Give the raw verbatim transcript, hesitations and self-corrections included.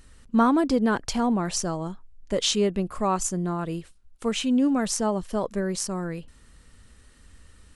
Mama did not tell Marcella that she had been cross and naughty, for she knew Marcella felt very sorry.